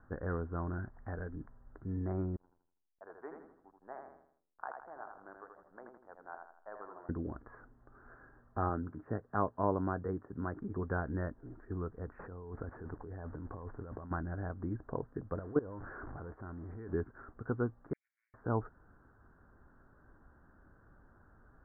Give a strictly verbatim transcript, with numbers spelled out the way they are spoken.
to Arizona at a name. At a venue whose name I cannot remember and maybe have not ever learned once. Um, you can check out all of my dates at mike eagle dot net. If you look at shows, I typically have them posted up. I might not have these posted, but I will by the time you hear this, because I get myself